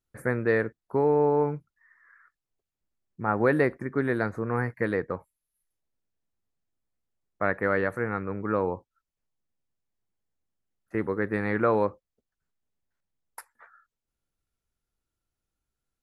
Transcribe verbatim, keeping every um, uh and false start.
defender con mago eléctrico y le lanzo unos esqueletos para que vaya frenando un globo. Sí, porque tiene globo.